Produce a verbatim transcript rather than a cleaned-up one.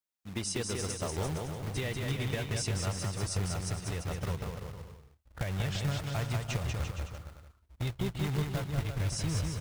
Беседа за столом, где одни ребята семнадцать-восемнадцать лет от роду. Конечно, о девчонках. И тут его так перекосило,